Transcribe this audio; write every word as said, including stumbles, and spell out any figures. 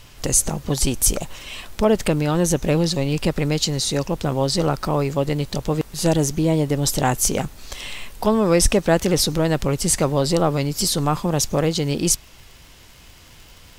testa opozicije. Pored kamiona za prevoz vojnika primećene su i oklopna vozila kao i vodeni topovi za razbijanje demonstracija. Konvoj vojske pratile su brojna policijska vozila, vojnici su mahom raspoređeni iz